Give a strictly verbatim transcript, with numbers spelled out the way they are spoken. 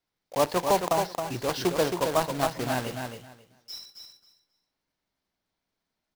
cuatro copas y dos supercopas nacionales.